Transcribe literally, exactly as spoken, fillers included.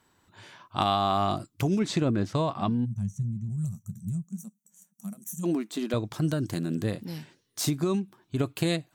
아 동물 실험에서 암 발생률이 올라갔거든요. 그래서 발암 추정 물질이라고 판단되는데 네. 지금 이렇게